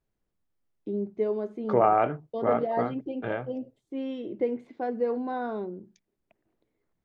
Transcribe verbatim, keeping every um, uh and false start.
Então, assim, Claro, toda claro, viagem claro. tem que, É. tem que se, tem que se fazer uma,